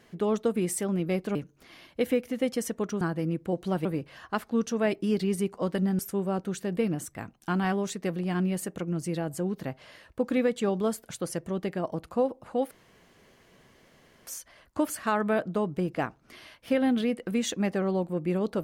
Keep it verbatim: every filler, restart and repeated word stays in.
Дождови и силни ветрови. Ефектите ќе се почувствени поплави, а вклучува и ризик од настануваат уште денеска, а најлошите влијанија се прогнозираат за утре, покривајќи област што се протега од Хов Coffs Harbour до Бега. Хелен Рид, виш метеоролог во бирото,